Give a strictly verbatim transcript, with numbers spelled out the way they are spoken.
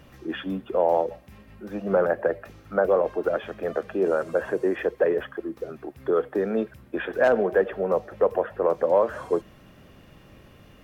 és így a, az ügymenetek megalapozásaként a kérelem beszedése teljes körülben tud történni, és az elmúlt egy hónap tapasztalata az, hogy